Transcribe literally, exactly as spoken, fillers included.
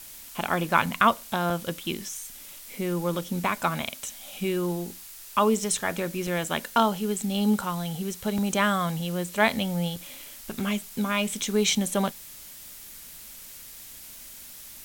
had already gotten out of abuse, who were looking back on it, who always described their abuser as like, oh, he was name calling, he was putting me down, he was threatening me, but my my situation is so much